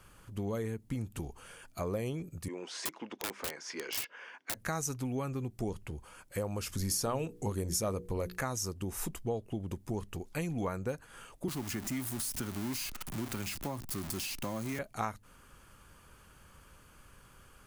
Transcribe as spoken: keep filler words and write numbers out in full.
do E I A Pinto, além de um ciclo de conferências. A Casa de Luanda, no Porto, é uma exposição organizada pela Casa do Futebol Clube do Porto, em Luanda, cujo objetivo se traduz no transporte de história, arte